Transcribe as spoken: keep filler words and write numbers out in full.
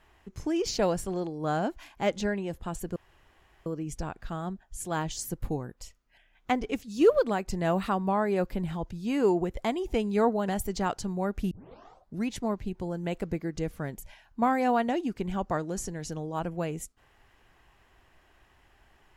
Please show us a little love at journey of possibilities dot com slash support. And if you would like to know how Mario can help you with anything you're wanting to message out to more people, reach more people, and make a bigger difference, Mario, I know you can help our listeners in a lot of ways.